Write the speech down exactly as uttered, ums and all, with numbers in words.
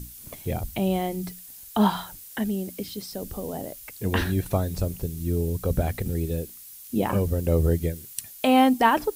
Yeah. And, oh, I mean, it's just so poetic. And when you find something, you'll go back and read it yeah. over and over again. And that's what